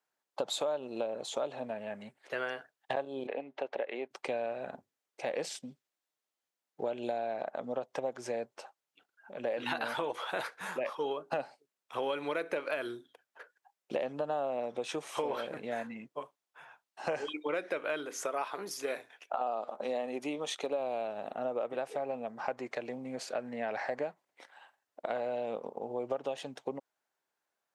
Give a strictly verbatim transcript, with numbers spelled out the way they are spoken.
طب سؤال سؤال هنا يعني تمام. هل انت ترقيت ك كاسم ولا مرتبك زاد؟ لأن لا هو لا. هو هو المرتب قل، لان انا بشوف هو يعني هو المرتب قل الصراحه مش زاد. اه يعني دي مشكله انا بقابلها فعلا لما حد يكلمني يسالني على حاجه. آه وبرضه عشان تكونوا